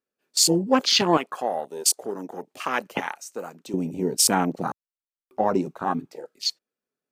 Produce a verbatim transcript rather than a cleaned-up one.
So what shall I call this quote-unquote podcast that I'm doing here at SoundCloud, audio commentaries?